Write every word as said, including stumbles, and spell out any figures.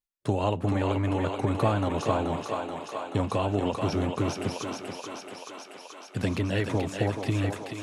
Tuo albumi oli minulle kuin kainalosauva, jonka avulla pysyin pystyssä. Jotenkin April fourteenth